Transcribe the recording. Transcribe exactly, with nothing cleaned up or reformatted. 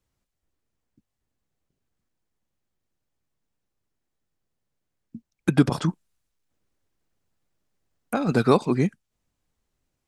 De partout. Ah, d'accord, ok.